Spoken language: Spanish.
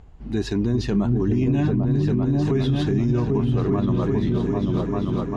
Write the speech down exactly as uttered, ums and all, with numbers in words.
descendencia masculina, fue sucedido por su hermano Martín.